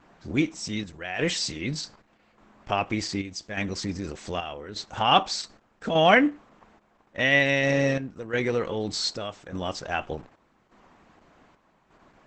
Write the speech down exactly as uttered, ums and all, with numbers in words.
Wheat seeds, radish seeds, poppy seeds, spangle seeds, these are flowers, hops, corn, and the regular old stuff, and lots of apple.